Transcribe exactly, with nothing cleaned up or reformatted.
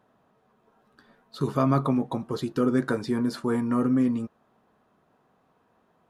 Su fama como compositor de canciones fue enorme en Inglaterra.